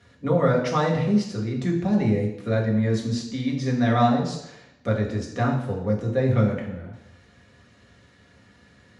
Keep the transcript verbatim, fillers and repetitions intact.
Nora tried hastily to palliate Vladimir's misdeeds in their eyes, but it is doubtful whether they heard her.